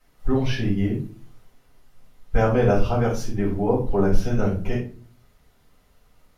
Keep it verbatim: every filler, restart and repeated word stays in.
Planchéier permet la traversée des voies pour l'accès d'un quai.